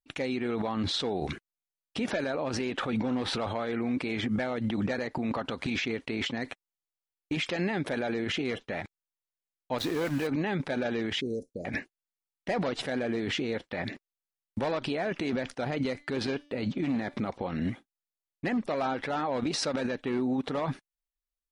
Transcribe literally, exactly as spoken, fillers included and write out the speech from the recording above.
keiről van szó. Ki felel azért, hogy gonoszra hajlunk és beadjuk derekunkat a kísértésnek? Isten nem felelős érte. Az ördög nem felelős érte. Te vagy felelős érte. Valaki eltévedt a hegyek között egy ünnepnapon. Nem talált rá a visszavezető útra,